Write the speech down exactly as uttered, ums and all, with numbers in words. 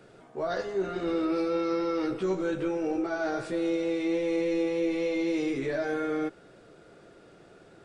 وإن تبدوا ما في